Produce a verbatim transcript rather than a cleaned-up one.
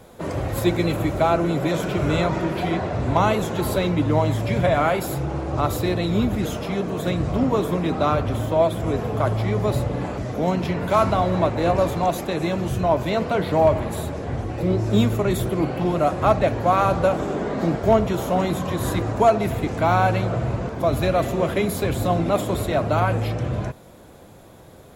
significar o investimento de mais de cem milhões de reais a serem investidos em duas unidades socioeducativas, onde em cada uma delas nós teremos noventa jovens com infraestrutura adequada, com condições de se qualificarem, fazer a sua reinserção na sociedade.